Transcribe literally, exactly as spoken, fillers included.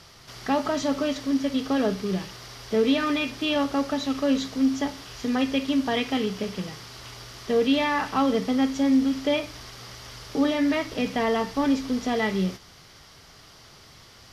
Kaukasoko hizkuntzekiko lotura. Teoria honek dio Kaukasoko hizkuntza zenbaitekin pareka litekela. Teoria hau defendatzen dute Uhlenbeck eta Lafon hizkuntzalariek.